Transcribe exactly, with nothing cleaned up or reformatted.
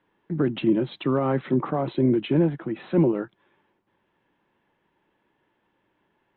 hybrid genus derived from crossing the genetically similar